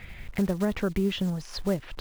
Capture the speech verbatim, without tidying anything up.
and the retribution was swift.